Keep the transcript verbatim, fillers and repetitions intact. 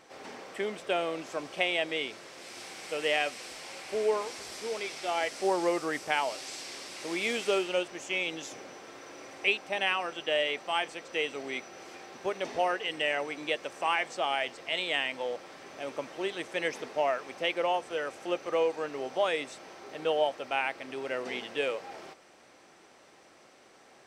tombstones from K M E. So they have four, two on each side, four rotary pallets. So we use those in those machines eight, ten hours a day, five, six days a week. Putting the part in there, we can get the five sides, any angle, and completely finish the part. We take it off there, flip it over into a vise, and mill off the back and do whatever we need to do.